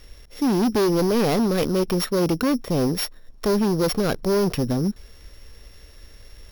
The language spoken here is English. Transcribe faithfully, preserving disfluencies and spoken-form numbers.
He, being a man, might make his way to good things, though he was not born to them.